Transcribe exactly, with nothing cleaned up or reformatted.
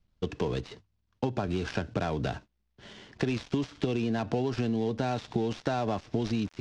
Odpoveď. Opak je však pravda. Kristus, ktorý na položenú otázku ostáva v pozícii